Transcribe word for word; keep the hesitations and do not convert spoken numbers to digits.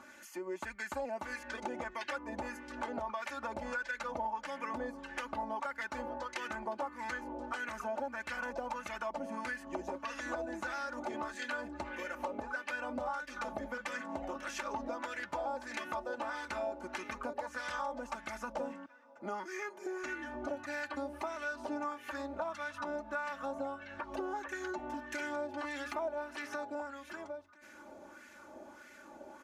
Se we shake sem aviso, ninguém é pacote disso. E não bate daqui até que eu morro compromisso. Tô com louca que é tempo, tô podendo contar com isso. A nossa renda é cara, então vou já dar prejuízo. E hoje é pra realizar o que imaginei. Por a família, pera mate, tá viver bem. Toda show de amor e paz e não falta nada. Que tudo que essa alma esta casa tem. Não entendo pra que é que falas se no final vais me dar razão. Tô atento, tenho as minhas falhas e só que no fim vais...